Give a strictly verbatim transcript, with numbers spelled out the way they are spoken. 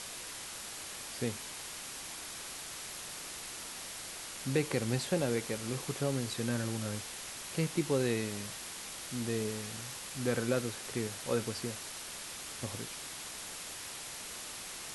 Sí. Becker, me suena Becker, lo he escuchado mencionar alguna vez. ¿Qué tipo de, de, de relatos escribe? O de poesía, mejor dicho.